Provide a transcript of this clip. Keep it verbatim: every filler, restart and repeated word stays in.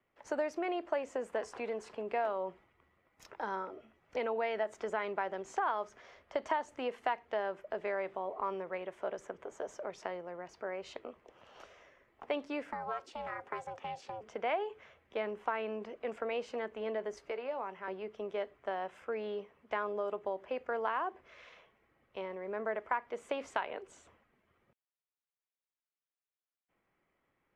So there's many places that students can go um, in a way that's designed by themselves to test the effect of a variable on the rate of photosynthesis or cellular respiration. Thank you for watching our presentation today. Again, find information at the end of this video on how you can get the free downloadable paper lab. And remember to practice safe science.